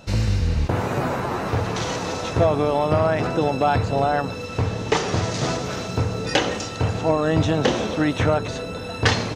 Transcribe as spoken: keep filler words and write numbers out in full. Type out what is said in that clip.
Chicago, Illinois, Dillonbach's Alarm. Four engines, three trucks.